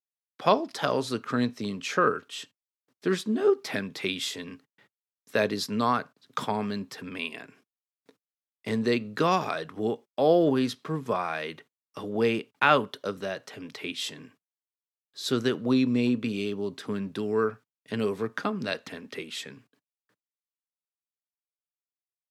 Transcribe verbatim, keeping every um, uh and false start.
Paul tells the Corinthian church, there's no temptation that is not common to man, and that God will always provide a way out of that temptation so that we may be able to endure and overcome that temptation.